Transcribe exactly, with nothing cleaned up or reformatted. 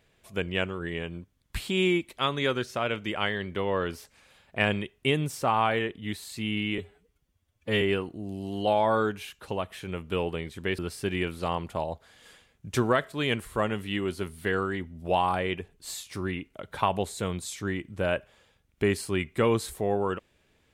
the Nyenrien peek on the other side of the iron doors, and inside you see a large collection of buildings. You're basically the city of Zomtal. Directly in front of you is a very wide street, a cobblestone street that basically goes forward